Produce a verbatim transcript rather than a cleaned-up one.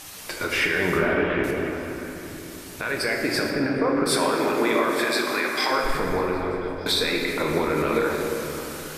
of sharing gratitude. Not exactly something to focus on when we are physically apart from one another, for the sake of one another.